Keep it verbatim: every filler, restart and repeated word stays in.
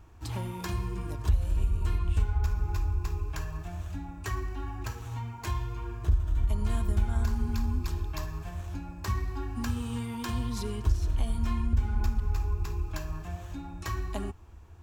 Turn the page. Another month nears its end.